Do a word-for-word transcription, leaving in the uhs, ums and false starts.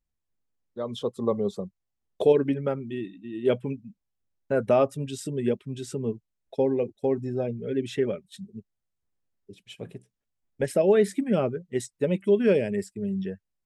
Yanlış hatırlamıyorsam. Core bilmem bir yapım ha, dağıtımcısı mı yapımcısı mı Core, Core Design mi? Öyle bir şey vardı şimdi. Geçmiş vakit. Mesela o eskimiyor abi. Es demek ki oluyor yani eskimeyince.